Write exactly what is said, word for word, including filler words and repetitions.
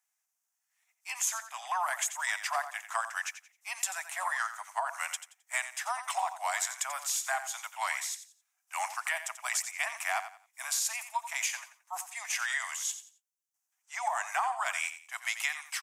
Insert the Lurex three attractant cartridge into the carrier compartment and turn clockwise until it snaps into place. Don't forget to place the end cap in a safe location for future use. You are now ready to begin